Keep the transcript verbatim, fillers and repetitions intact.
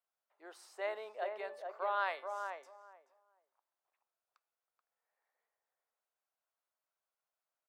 You're sinning, You're sinning against, against Christ. Christ.